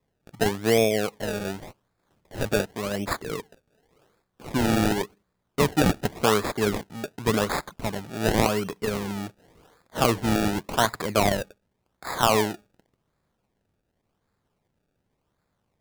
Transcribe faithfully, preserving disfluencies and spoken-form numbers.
the role of Herbert Landscape, who, if not the first, is the most kind of wide in how he talked about how